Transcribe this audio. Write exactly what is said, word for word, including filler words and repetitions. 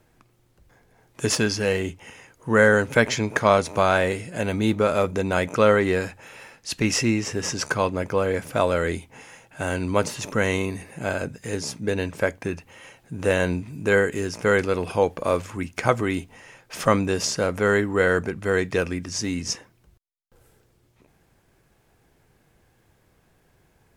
This is a rare infection caused by an amoeba of the Naegleria species. This is called Naegleria fowleri. And once the sprain uh, has been infected, then there is very little hope of recovery from this uh, very rare but very deadly disease.